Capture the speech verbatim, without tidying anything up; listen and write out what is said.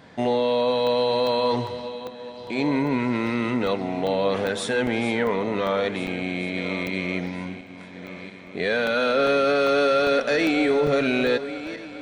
الله إن الله سميع عليم. يا أيها الذين